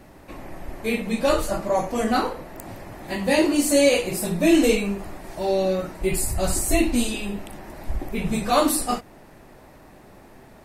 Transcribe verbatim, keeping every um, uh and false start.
it becomes a proper noun. And when we say it's a building or it's a city, it becomes a